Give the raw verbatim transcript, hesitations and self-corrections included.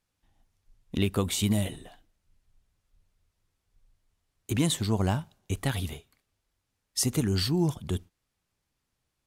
Les coccinelles. Eh bien, ce jour-là est arrivé. C'était le jour de